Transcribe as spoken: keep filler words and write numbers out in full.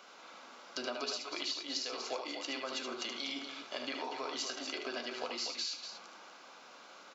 The number sequence is seven four eight three one zero three E and date of birth is thirteen April nineteen forty-six.